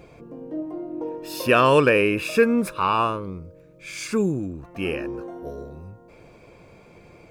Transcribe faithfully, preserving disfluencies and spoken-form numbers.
小垒深藏数点红。